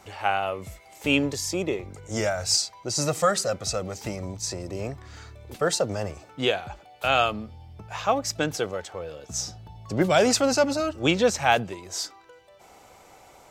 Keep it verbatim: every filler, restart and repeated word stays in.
have themed seating. Yes. This is the first episode with themed seating. First of many. Yeah. Um, how expensive are toilets? Did we buy these for this episode? We just had these.